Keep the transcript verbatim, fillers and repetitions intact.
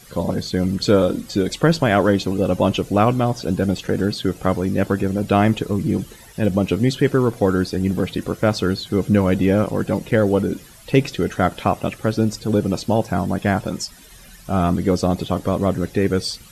call, I assume, to, to express my outrage that a bunch of loudmouths and demonstrators who have probably never given a dime to O U, and a bunch of newspaper reporters and university professors who have no idea or don't care what it takes to attract top-notch presidents to live in a small town like Athens. Um, it goes on to talk about Roger McDavis